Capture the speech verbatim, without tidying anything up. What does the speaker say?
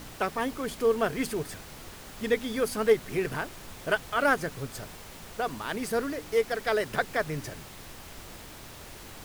तपाईको स्टोरमा रिस उठ्छ किनकि यो सधैँ भिडभाड र अराजक हुन्छ र मानिसहरूले एकअर्कालाई धक्का दिन्छन्।